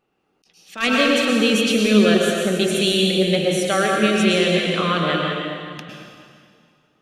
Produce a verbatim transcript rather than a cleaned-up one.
Findings from these tumulus can be seen in the Historic Museum in Arnhem.